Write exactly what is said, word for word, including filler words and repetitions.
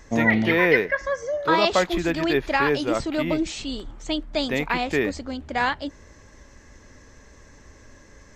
Tem que ter toda a, a partida de entrar, defesa ele destruiu o Banshee. Você entende? A Ashe conseguiu entrar e